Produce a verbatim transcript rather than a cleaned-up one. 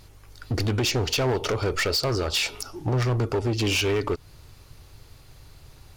Gdyby się chciało trochę przesadzać, można by powiedzieć, że jego